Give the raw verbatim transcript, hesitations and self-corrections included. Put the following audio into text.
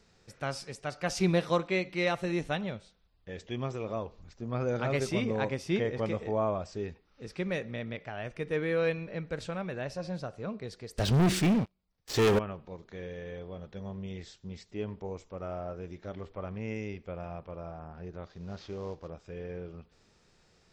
Estás, estás casi mejor que, que hace diez años. Estoy más delgado. Estoy más delgado ¿A que, que sí? cuando, ¿A que sí? que cuando que, jugaba, sí. Es que me, me, me, cada vez que te veo en, en persona me da esa sensación, que es que estás muy fino. Sí, bueno, porque bueno tengo mis, mis tiempos para dedicarlos para mí y para, para ir al gimnasio, para hacer